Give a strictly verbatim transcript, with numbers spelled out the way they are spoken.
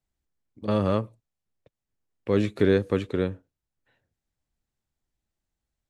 Aham. Pode crer, pode crer.